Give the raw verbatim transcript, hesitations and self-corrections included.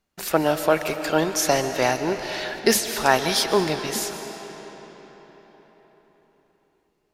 von Erfolg gekrönt sein werden, ist freilich ungewiss.